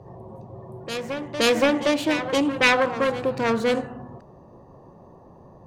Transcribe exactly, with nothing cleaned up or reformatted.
Presentation in PowerPoint two thousand.